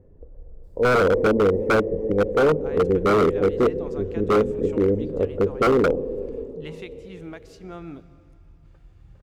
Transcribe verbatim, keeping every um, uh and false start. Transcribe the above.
All attended in France et Singapore were the very effective to students against a Polo. L'effectif maximum